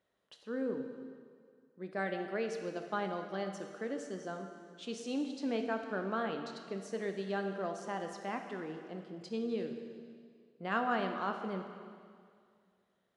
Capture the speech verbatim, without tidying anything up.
Through. Regarding Grace with a final glance of criticism, she seemed to make up her mind to consider the young girl satisfactory and continued. Now I am often in